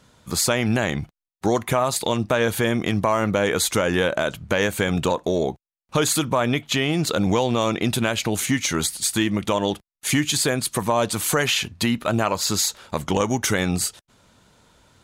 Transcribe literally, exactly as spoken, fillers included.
the same name, broadcast on Bay F M in Byron Bay, Australia at bay f m dot org. Hosted by Nick Jeans and well-known international futurist Steve McDonald, Future Sense provides a fresh, deep analysis of global trends